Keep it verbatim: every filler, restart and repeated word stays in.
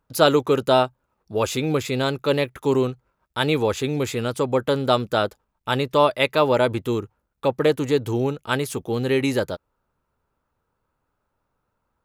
चालू करता, washing मशिनान connect करून आनी वॉशिंग मशिनाचो बटन दामतात आनी तो एका वरा भितूर कपडे तुजे धुवन आनी सुकोवन रेडी जाता.